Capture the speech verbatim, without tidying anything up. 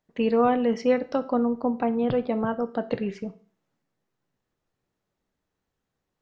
tiró al desierto con un compañero llamado Patricio.